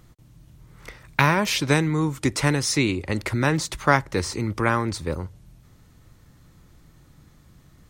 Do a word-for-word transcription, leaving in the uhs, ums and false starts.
Ash then moved to Tennessee and commenced practice in Brownsville.